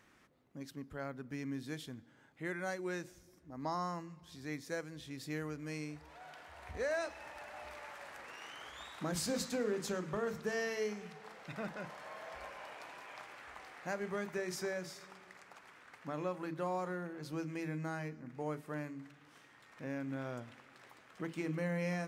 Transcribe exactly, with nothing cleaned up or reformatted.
Makes me proud to be a musician. Here tonight with my mom. She's eighty-seven. She's here with me. Yep. My sister, it's her birthday. Happy birthday, sis. My lovely daughter is with me tonight, her boyfriend. And uh, Ricky and Marianne.